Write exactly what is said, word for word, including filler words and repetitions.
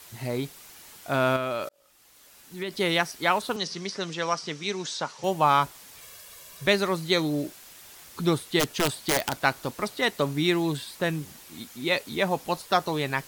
Hej. Uh, viete, ja, ja osobne si myslím, že vlastne vírus sa chová bez rozdielu, kto ste, čo ste a takto. Proste je to vírus, ten, je, jeho podstatou je na,